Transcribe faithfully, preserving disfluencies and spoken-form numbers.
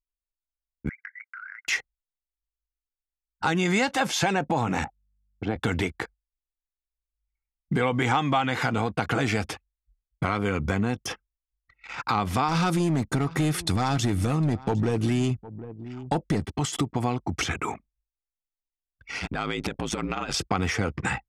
Ani větev se nepohne, řekl Dick. Bylo by hanba nechat ho tak ležet, pravil Bennet a váhavými kroky v tváři velmi pobledlý opět postupoval kupředu. Dávejte pozor na les, pane Sheltone.